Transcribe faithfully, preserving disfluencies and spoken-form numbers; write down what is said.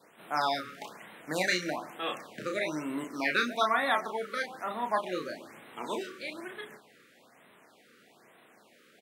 මෙහෙම ඉන්නවා. ඔව්. එතකොට මැඩම් තමයි අත පොඩ්ඩක් අහම පටලවලා දාන්නේ. අහම? ඒක මොකද?